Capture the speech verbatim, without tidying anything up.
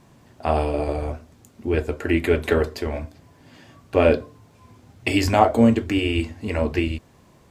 uh, with a pretty good girth to him. But he's not going to be, you know, the